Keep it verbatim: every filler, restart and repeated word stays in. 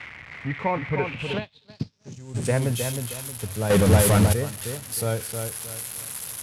You can't put it flat. You will damage, damage, damage the blade on the front there. So, so, so.